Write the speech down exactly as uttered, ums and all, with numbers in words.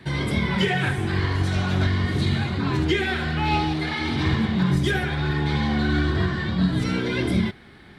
Yeah! Yeah! Yeah!